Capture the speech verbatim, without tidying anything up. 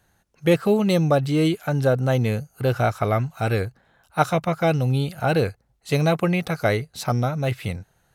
बेखौ नेमबादियै आनजाद नायनो रोखा खालाम आरो आखा-फाखा नङि आरो जेंनाफोरनि थाखाय सान्ना नायफिन।